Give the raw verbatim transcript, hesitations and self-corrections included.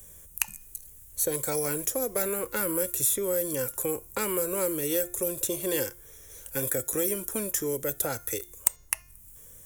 Sanka wantoaba no ama kisiwa nyako ama no ameye kronti hene a anka kroyi mpuntuo beto ape.